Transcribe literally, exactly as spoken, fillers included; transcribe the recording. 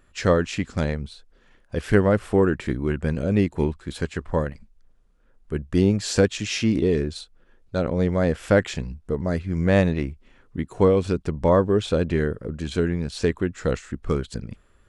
charge she claims, I fear my fortitude would have been unequal to such a parting. But being such as she is, not only my affection, but my humanity recoils at the barbarous idea of deserting the sacred trust reposed in me.